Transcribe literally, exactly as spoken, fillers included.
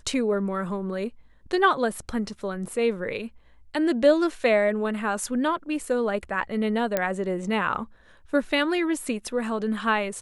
two were more homely, though not less plentiful and savory, and the bill of fare in one house would not be so like that in another as it is now, for family receipts were held in high